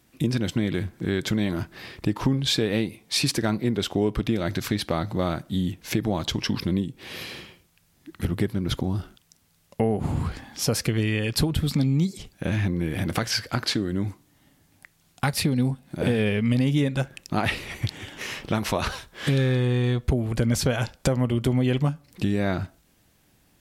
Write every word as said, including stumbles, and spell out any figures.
internationale øh, turneringer. Det er kun Serie A. Sidste gang Inter scorede på direkte frispark var i februar to tusind og ni. Vil du gætte, hvem der scorede? Åh, oh, så skal vi to tusind og ni. Ja, han, øh, han er faktisk aktiv endnu. Aktiv nu, ja. øh, men ikke i Inter. Nej, langt fra. Øh, Bo, den er svær. Der må du, du må hjælpe mig. Det er